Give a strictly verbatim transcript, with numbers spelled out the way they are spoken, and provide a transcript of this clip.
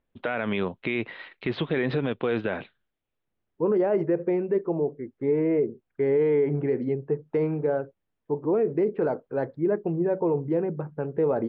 Tal, amigo, ¿qué, qué sugerencias me puedes dar? Bueno, ya ahí depende como que qué, qué ingredientes tengas, porque bueno, de hecho la, la- aquí la comida colombiana es bastante variada.